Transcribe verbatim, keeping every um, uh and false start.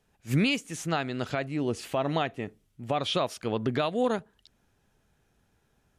вместе с нами находилась в формате Варшавского договора.